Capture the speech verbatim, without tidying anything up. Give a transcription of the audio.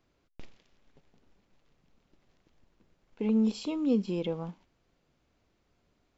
принеси мне дерево